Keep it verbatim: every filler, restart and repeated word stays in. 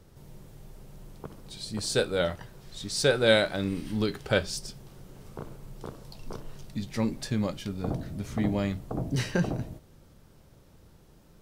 Just you sit there. Just you sit there and look pissed. He's drunk too much of the the free wine.